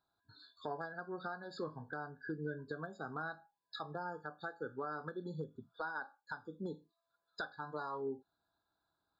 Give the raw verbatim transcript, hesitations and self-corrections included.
ขออภัยนะครับลูกค้าในส่วนของการคืนเงินจะไม่สามารถทำได้ครับถ้าเกิดว่าไม่ได้มีเหตุผิดพลาดทางเทคนิคจากทางเรา